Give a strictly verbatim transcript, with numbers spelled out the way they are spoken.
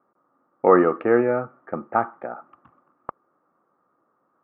Oriocarya compacta.